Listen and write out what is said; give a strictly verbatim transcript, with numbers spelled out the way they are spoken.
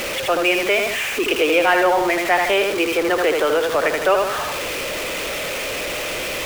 correspondiente y que te llega luego un mensaje diciendo que todo es correcto.